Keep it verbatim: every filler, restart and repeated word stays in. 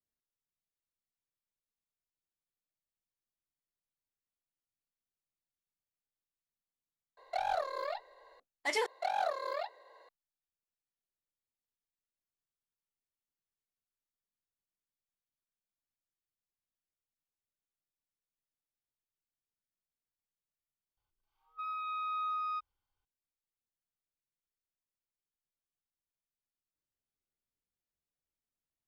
啊，这个